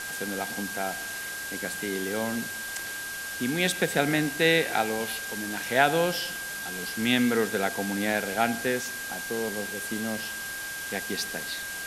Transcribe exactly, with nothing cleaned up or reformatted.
de la Junta de Castilla y León, y muy especialmente a los homenajeados, a los miembros de la comunidad de regantes, a todos los vecinos que aquí estáis.